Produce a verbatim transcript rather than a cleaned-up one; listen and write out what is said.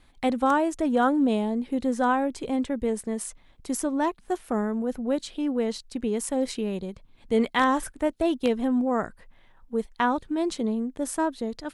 advised a young man who desired to enter business to select the firm with which he wished to be associated, then ask that they give him work, without mentioning the subject of